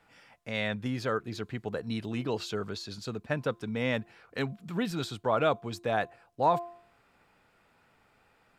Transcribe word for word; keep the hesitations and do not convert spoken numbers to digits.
And these are these are people that need legal services. And so the pent-up demand, and the reason this was brought up was that law